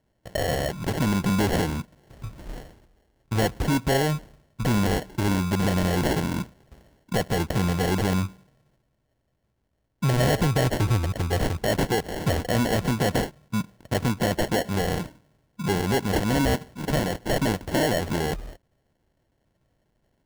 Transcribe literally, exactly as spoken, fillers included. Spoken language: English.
uh, the human condition, that people do not leave the generation that they came of age in. And I think that's the human condition. That's it. And I think that's, I think that's what the, the witness, I mean, that kind of, that makes clear that here.